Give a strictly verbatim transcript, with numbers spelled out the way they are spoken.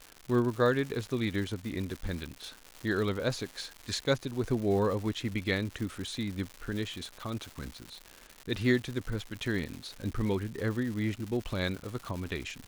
were regarded as the leaders of the Independents. The Earl of Essex, disgusted with a war of which he began to foresee the pernicious consequences, adhered to the Presbyterians, and promoted every reasonable plan of accommodation.